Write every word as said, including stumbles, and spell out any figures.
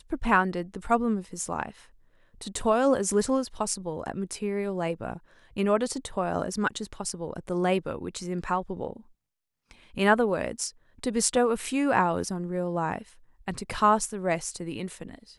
propounded the problem of his life, to toil as little as possible at material labour in order to toil as much as possible at the labour which is impalpable. In other words, to bestow a few hours on real life and to cast the rest to the infinite.